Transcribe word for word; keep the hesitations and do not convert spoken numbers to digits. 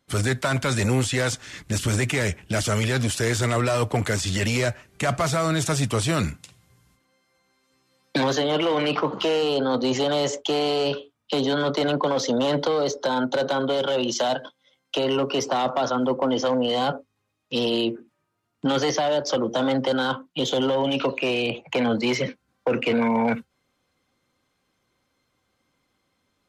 Después de tantas denuncias, después de que las familias de ustedes han hablado con Cancillería, ¿qué ha pasado en esta situación? No, señor, lo único que nos dicen es que ellos no tienen conocimiento, están tratando de revisar qué es lo que estaba pasando con esa unidad. Eh, no se sabe absolutamente nada, eso es lo único que, que nos dicen, porque no...